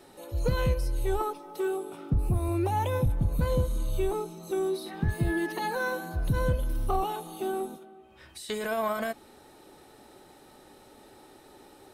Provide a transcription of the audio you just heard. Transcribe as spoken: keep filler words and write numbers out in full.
Lines you do won't matter when you lose everything I've done for you. She don't wanna